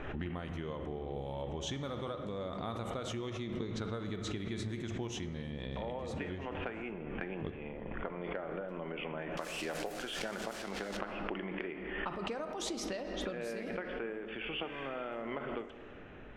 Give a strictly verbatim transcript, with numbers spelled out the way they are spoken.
κλιμάκιο από, από σήμερα. Τώρα, αν θα φτάσει ή όχι, εξαρτάται για τις καιρικές συνθήκες, πώς είναι. Όχι, δείχνουν ότι θα γίνει. Θα γίνει okay. Κανονικά δεν νομίζω να υπάρχει απόκριση και αν υπάρχει, θα υπάρχει πολύ μικρή. Από καιρό πώς είστε στο νησί? Ε, κοιτάξτε, φυσούσαν μέχρι το